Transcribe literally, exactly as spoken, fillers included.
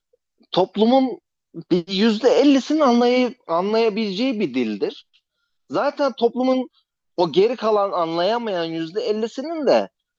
toplumun bir yüzde ellisinin anlay anlayabileceği bir dildir. Zaten toplumun o geri kalan anlayamayan yüzde ellisinin de